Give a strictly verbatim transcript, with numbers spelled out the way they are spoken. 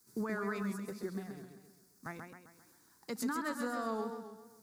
wear rings if you're married, right? It's not as though